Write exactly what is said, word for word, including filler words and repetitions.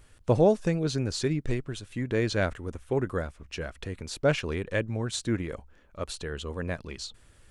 The whole thing was in the city papers a few days after with a photograph of Jeff taken specially at Ed Moore's studio, upstairs over Netley's.